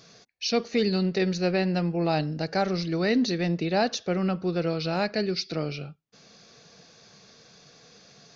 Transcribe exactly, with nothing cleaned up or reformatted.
Sóc fill d'un temps de venda ambulant, de carros lluents i ben tirats per una poderosa haca llustrosa.